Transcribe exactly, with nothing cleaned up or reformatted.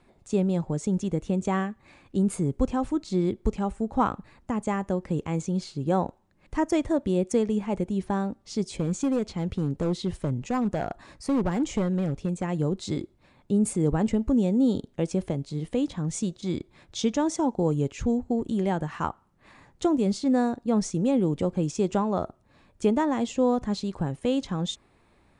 界面活性剂的添加，因此不挑肤质、不挑肤况，大家都可以安心使用。它最特别、最厉害的地方是全系列产品都是粉状的，所以完全没有添加油脂，因此完全不黏腻，而且粉质非常细致，持妆效果也出乎意料的好。重点是呢，用洗面乳就可以卸妆了。简单来说，它是一款非常